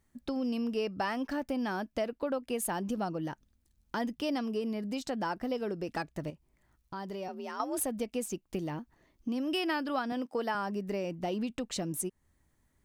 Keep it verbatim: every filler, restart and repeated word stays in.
ತು ನಿಮ್ಗೆ ಬ್ಯಾಂಕ್ ಖಾತೆನ ತೆರ್ಕೊಡೋಕೆ ಸಾಧ್ಯವಾಗೋಲ್ಲ. ಅದ್ಕೆ ನಮ್ಗೆ ನಿರ್ದಿಷ್ಟ ದಾಖಲೆಗಳು ಬೇಕಾಗ್ತವೆ, ಆದ್ರೆ ಅವ್ಯಾವೂ ಸದ್ಯಕ್ಕೆ ಸಿಗ್ತಿಲ್ಲ. ನಿಮ್ಗೇನಾದ್ರೂ ಅನನುಕೂಲ ಆಗಿದ್ರೆ ದಯ್ವಿಟ್ಟು ಕ್ಷಮ್ಸಿ.